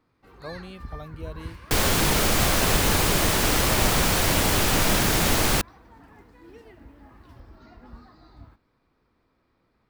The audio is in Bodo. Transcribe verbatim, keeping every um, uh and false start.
गावनि फालांगियारि